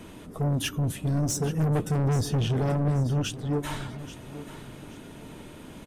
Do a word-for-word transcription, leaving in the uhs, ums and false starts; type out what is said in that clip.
com desconfiança é uma tendência geral na indústria